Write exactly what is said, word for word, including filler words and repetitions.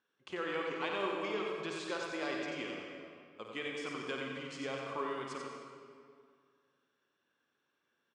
Karaoke. I know we have discussed the idea of getting some of the W P T F crew and some